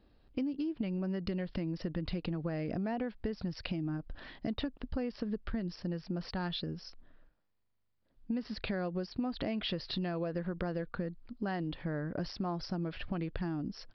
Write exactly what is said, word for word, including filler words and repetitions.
In the evening, when the dinner things had been taken away, a matter of business came up, and took the place of the prince and his moustaches. Missus Carroll was most anxious to know whether her brother could lend her a small sum of twenty pounds.